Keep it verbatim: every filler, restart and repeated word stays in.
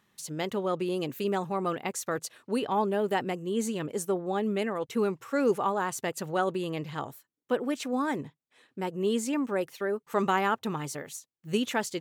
To mental well-being and female hormone experts, we all know that magnesium is the one mineral to improve all aspects of well-being and health. But which one? Magnesium Breakthrough from Bioptimizers, the trusted